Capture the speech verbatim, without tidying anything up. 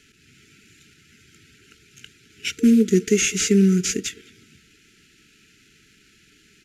Школа две тысячи семнадцать.